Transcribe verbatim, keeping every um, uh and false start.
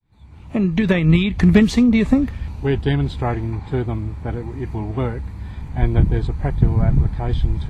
And do they need convincing, do you think? We're demonstrating to them that it, it will work and that there's a practical application